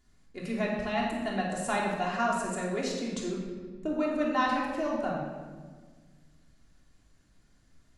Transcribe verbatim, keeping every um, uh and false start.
If you had planted them at the side of the house as I wished you to, the wind would not have killed them.